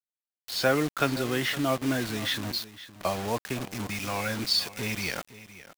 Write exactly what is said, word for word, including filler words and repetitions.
Several conservation organizations are working in the Lawrence area.